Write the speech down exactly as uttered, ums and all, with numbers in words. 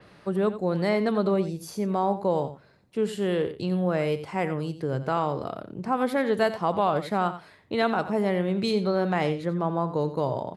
我觉得国内那么多遗弃猫狗，就是因为太容易得到了。他们甚至在淘宝上一两百块钱人民币都能买一只猫猫狗狗。